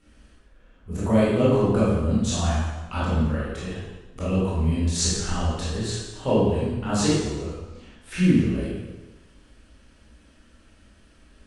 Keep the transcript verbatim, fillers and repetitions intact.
With the great local governments I adumbrated, the local municipalities holding, as it were, feudally